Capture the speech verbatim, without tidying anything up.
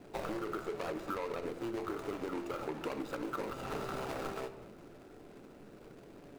Quiero que sepáis lo agradecido que estoy de luchar junto a mis amigos.